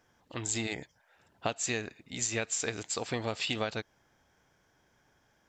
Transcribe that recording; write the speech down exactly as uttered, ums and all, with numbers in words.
Und sie hat sie, sie hat es jetzt auf jeden Fall viel weiter